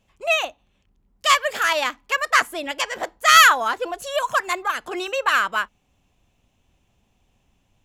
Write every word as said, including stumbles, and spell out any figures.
นี่แกเป็นใครอะแกมาตัดสินนะแกเป็นพระเจ้าเหรอถึงมาชี้ว่าคนนั้นบาปคนนี้ไม่บาปอะ